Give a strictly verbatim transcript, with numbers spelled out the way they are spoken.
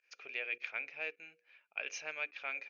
vaskuläre Krankheiten, Alzheimer-Krankheit